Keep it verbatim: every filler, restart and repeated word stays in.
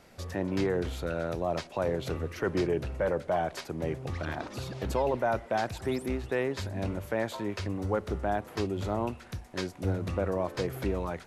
ten years, uh, a lot of players have attributed better bats to maple bats. It's all about bat speed these days, and the faster you can whip the bat through the zone, is the better off they feel like